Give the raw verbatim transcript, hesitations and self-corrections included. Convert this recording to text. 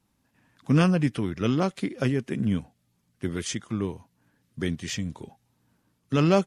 Kunana dito'y, lalaki ayat inyo, di versikulo twenty-five. Lalaki